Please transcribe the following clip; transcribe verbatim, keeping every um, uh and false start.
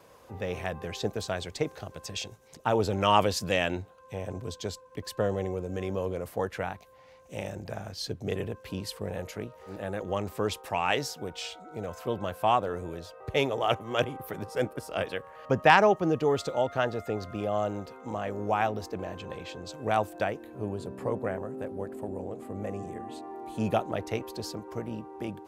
They had their synthesizer tape competition. I was a novice then and was just experimenting with a Mini Moog and a four track, and uh, submitted a piece for an entry. And it won first prize, which, you know, thrilled my father, who was paying a lot of money for the synthesizer. But that opened the doors to all kinds of things beyond my wildest imaginations. Ralph Dyke, who was a programmer that worked for Roland for many years, he got my tapes to some pretty big